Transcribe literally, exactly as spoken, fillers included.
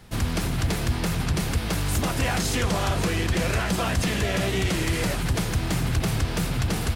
Смотря с чего выбирать по телевизору.